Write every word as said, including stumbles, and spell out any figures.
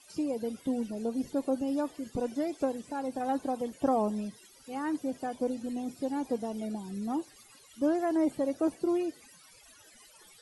Sì, è del tunnel, l'ho visto con i miei occhi, il progetto risale tra l'altro a Veltroni e anzi è stato ridimensionato da Nenanno. Dovevano essere costruiti